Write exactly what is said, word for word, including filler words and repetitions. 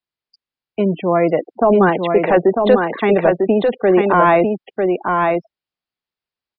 enjoyed it so much enjoyed because it's so just much kind of a feast for the eyes, for the eyes.